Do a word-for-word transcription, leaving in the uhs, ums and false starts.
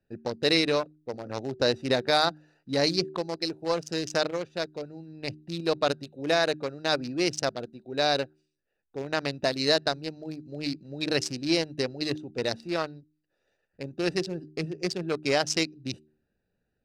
el potrero, como nos gusta decir acá, y ahí es como que el jugador se desarrolla con un estilo particular, con una viveza particular, con una mentalidad también muy, muy, muy resiliente, muy de superación. Entonces eso es, eso es lo que hace distinto